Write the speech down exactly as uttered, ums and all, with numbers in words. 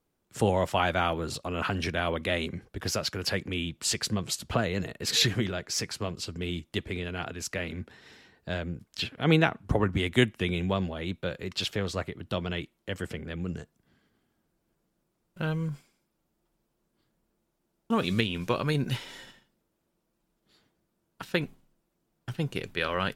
four or five hours on a hundred hour game, because that's going to take me six months to play, isn't it? It's going to be like six months of me dipping in and out of this game. Um, I mean, that would probably be a good thing in one way, but it just feels like it would dominate everything then, wouldn't it? Um, I know what you mean, but I mean, I think, I think it'd be all right.